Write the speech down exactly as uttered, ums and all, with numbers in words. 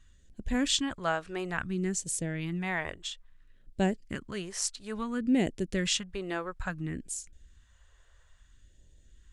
A passionate love may not be necessary in marriage, but at least you will admit that there should be no repugnance.